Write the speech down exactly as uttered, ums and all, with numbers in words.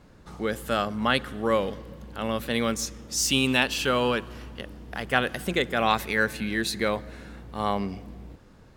with uh, Mike Rowe. I don't know if anyone's seen that show. It, it, I got it, I think it got off air a few years ago. Um,